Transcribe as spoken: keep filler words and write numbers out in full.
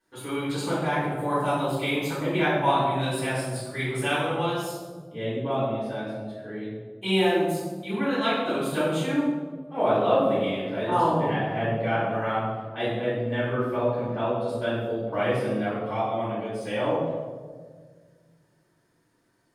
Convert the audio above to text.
'Cause we just went back and forth on those games, or maybe I bought you the Assassin's Creed, was that what it was? And you really like those, don't you? Oh, I love the games, I just Oh. ha hadn't gotten around I'd I'd never felt compelled to spend full price and never caught one on a good sale.